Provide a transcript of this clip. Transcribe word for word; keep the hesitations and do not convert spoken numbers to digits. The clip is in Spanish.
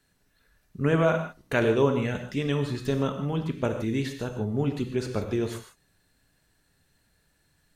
Nueva Caledonia tiene un sistema multipartidista con múltiples partidos